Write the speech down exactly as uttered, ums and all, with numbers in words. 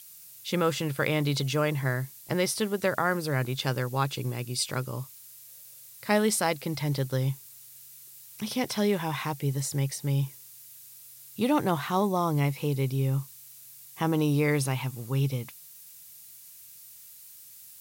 She motioned for Andy to join her, and they stood with their arms around each other watching Maggie struggle. Kylie sighed contentedly. I can't tell you how happy this makes me. You don't know how long I've hated you, how many years I have waited.